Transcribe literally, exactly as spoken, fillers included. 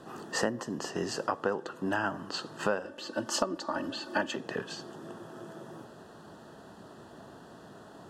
Sentences are built of nouns, verbs, and sometimes adjectives.